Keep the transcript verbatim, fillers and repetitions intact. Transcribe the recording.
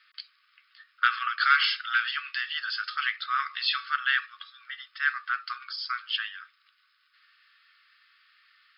Avant le crash, l'avion dévie de sa trajectoire et survole l'aérodrome militaire d'Atang Sanjaya.